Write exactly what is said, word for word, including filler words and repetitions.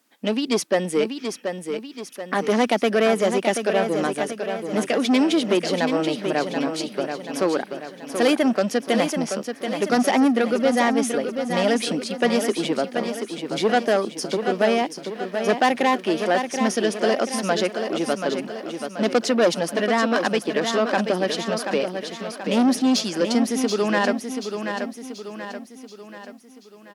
Nový dispenzy, nový dispenzy, nový dispenzy a tyhle kategorie z jazyka skoro vymazat. Dneska už nemůžeš být žena volných mravů například. Coura. Celý ten koncept je nesmysl. Dokonce ani drogově závislý. V nejlepším případě si uživatel. Uživatel, co to kurva je? Za pár krátkých let jsme se dostali od smažek k uživatelům. Nepotřebuješ Nostrdáma, aby ti došlo, kam tohle všechno spěje. Nejhnusnější zločinci si budou nárok.